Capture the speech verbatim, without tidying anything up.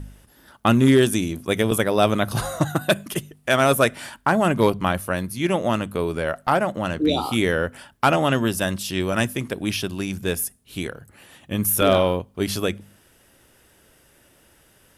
on New Year's Eve. Like, it was like eleven o'clock. And I was like, I want to go with my friends. You don't want to go there. I don't want to be yeah. here. I don't want to resent you. And I think that we should leave this here. And so yeah. we should like